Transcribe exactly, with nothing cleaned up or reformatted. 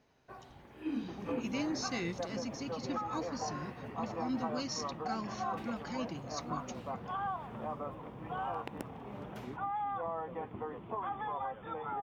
He then served as executive officer of on the West Gulf Blockading Squadron. We are getting very sorry for our